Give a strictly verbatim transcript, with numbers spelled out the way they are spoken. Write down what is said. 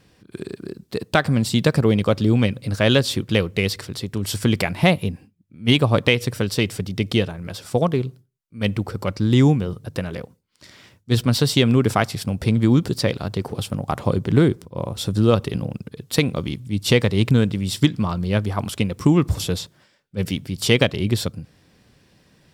der kan man sige, der kan du egentlig godt leve med en, en relativt lav datakvalitet. Du vil selvfølgelig gerne have en mega høj datakvalitet, fordi det giver dig en masse fordele, men du kan godt leve med, at den er lav. Hvis man så siger, at nu er det faktisk nogle penge, vi udbetaler, og det kunne også være nogle ret høje beløb, og så videre, det er nogle ting, og vi, vi tjekker det ikke nødvendigvis vildt meget mere. Vi har måske en approval-proces, men vi, vi tjekker det ikke sådan